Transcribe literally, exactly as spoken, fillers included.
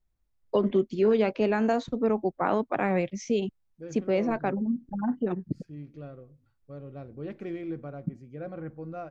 con tu tío, ya que él anda súper ocupado para ver si, si puede Déjelo, sacar un espacio. sí, claro. Bueno, dale, voy a escribirle para que siquiera me responda